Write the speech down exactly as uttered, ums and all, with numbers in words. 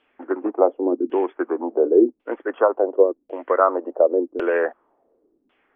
gândit la sumă de două sute de mii de lei, în special pentru a cumpăra medicamentele